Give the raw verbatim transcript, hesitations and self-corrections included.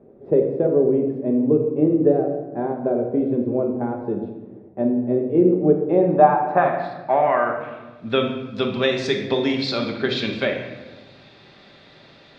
take several weeks and look in depth at that Ephesians one passage, and, and in within that text are the, the basic beliefs of the Christian faith.